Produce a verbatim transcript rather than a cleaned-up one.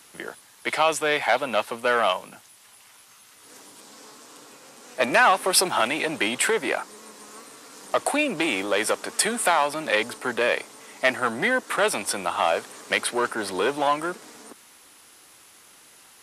because they have enough of their own. And now for some honey and bee trivia. A queen bee lays up to two thousand eggs per day, and her mere presence in the hive makes workers live longer,